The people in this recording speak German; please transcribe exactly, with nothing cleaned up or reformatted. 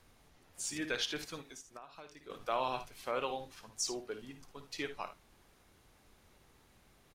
Ziel der Stiftung ist nachhaltige und dauerhafte Förderung von Zoo Berlin und Tierparken.